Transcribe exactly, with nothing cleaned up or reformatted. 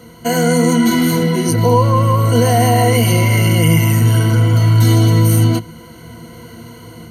Is all I have.